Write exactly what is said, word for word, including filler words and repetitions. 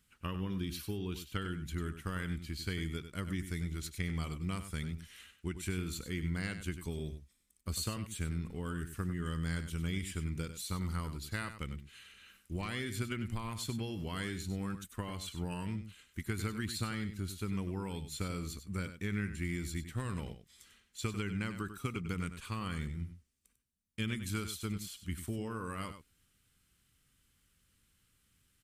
are one of these foolish turds who are trying to say that everything just came out of nothing, which is a magical assumption or from your imagination that somehow this happened. Why is it impossible? Why is Lawrence Krauss wrong? Because every scientist in the world says that energy is eternal. So there never could have been a time in existence before or out